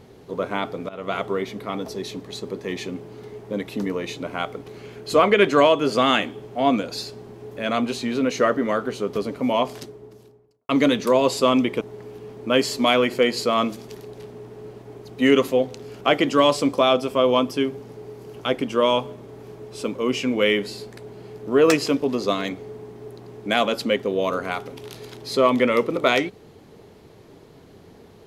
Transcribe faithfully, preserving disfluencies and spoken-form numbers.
to happen, that evaporation, condensation, precipitation, then accumulation to happen. So I'm going to draw a design on this, and I'm just using a Sharpie marker so it doesn't come off. I'm going to draw a sun, because nice smiley face sun. It's beautiful. I could draw some clouds if I want to. I could draw some ocean waves. Really simple design. Now let's make the water happen. So I'm going to open the baggie.